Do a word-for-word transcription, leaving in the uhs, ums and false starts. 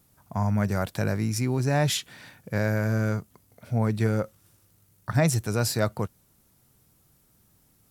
a magyar televíziózás, hogy a helyzet az az, hogy akkor